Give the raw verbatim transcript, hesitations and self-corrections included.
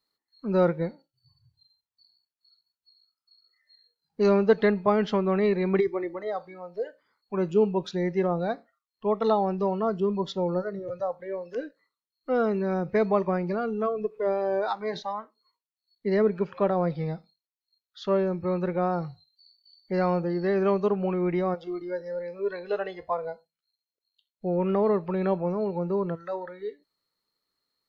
இதோ இருக்கு. இது வந்து டென் பாயிண்ட்ஸ் வந்தோடனே ரெமெடி பண்ணி பண்ணி அப்படியே வந்து உங்களோட ஜூம் பாக்ஸில் ஏற்றிடுவாங்க. டோட்டலாக வந்தோன்னா ஜூம் பாக்ஸில் உள்ளதை நீங்கள் வந்து அப்படியே வந்து இந்த பேபாலுக்கு வாங்கிக்கலாம், இல்லை வந்து அமேசான் இதே மாதிரி கிஃப்ட் கார்டாக வாங்கிக்கோங்க. ஸோ இது இப்போ வந்திருக்கா, இதான் வந்து இதே இதில் வந்து ஒரு மூணு வீடியோ அஞ்சு வீடியோ இதே மாதிரி வந்து ரெகுலராக நீங்கள் பாருங்கள். ஒன் ஹவர் ஒர்க் பண்ணிங்கன்னா போதும், உங்களுக்கு வந்து ஒரு நல்ல ஒரு